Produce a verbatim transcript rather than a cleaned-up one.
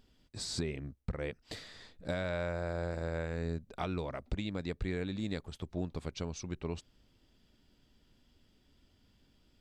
sempre. Eh, allora, prima di aprire le linee, a questo punto facciamo subito lo